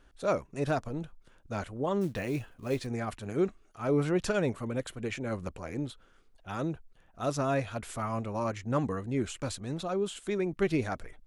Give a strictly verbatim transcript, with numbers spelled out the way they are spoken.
So it happened that one day, late in the afternoon, I was returning from an expedition over the plains, and, as I had found a large number of new specimens, I was feeling pretty happy.